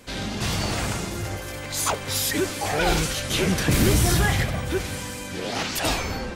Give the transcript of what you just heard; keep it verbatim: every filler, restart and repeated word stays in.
攻撃形態にするか。